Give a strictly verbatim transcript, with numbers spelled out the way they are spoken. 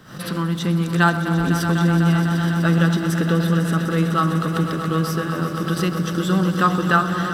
prostorno uređenje i gradnju, ishođenje građevinske dozvole za projekt glavnog kapita kroz poduzetničku zonu, tako da